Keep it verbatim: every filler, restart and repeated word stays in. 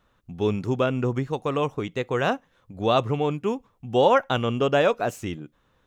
বন্ধু-বান্ধৱীসকলৰ সৈতে কৰা গোৱা ভ্ৰমণটো বৰ আনন্দদায়ক আছিল